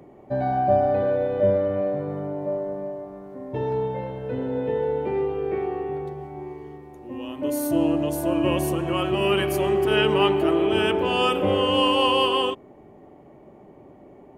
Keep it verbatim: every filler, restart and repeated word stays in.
Quando sono solo sogno all'orizzonte, mancan le parole.